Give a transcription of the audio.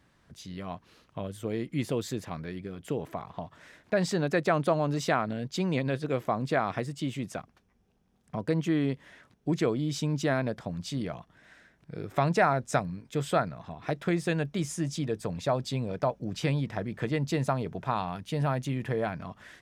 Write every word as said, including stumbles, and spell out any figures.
及哦哦，所谓预售市场的一个做法哈、哦。但是呢，在这样状况之下呢，今年的这个房价还是继续涨。哦，根据五九一新建案的统计啊、哦，呃，房价涨就算了哈、哦，还推升了第四季的总销金额到五千亿台币，可见建商也不怕啊，建商还继续推案哦。